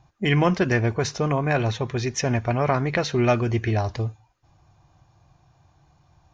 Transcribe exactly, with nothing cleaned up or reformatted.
Il monte deve questo nome alla sua posizione panoramica sul lago di Pilato.